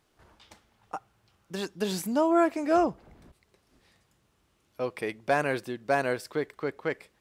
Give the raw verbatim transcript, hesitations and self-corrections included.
Uh, there's, there's nowhere I can go. Okay, banners, dude, banners, quick, quick, quick.